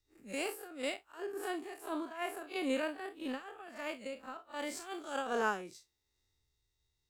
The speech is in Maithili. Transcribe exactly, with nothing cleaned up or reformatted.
देश में अल्पसंख्यक समुदाय सबके निरंतर किनार पर जाइत देखब परेशान करऽ वाला अछि।